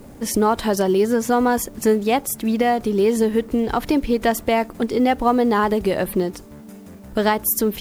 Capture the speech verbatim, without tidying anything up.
des Nordhäuser Lesesommers sind jetzt wieder die Lesehütten auf dem Petersberg und in der Promenade geöffnet. Bereits zum